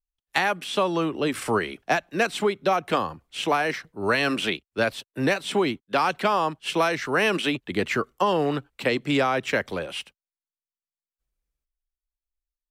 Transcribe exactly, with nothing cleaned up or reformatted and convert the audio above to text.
Absolutely free at netsuite.com slash Ramsey. That's netsuite.com slash Ramsey to get your own K P I checklist.